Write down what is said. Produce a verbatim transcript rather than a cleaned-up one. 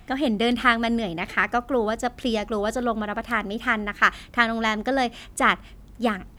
ก็เห็นเดินทางมาเหนื่อยนะคะก็กลัวว่าจะเพลียกลัวว่าจะลงมารับประทานไม่ทันนะคะทางโรงแรมก็เลยจัดอย่าง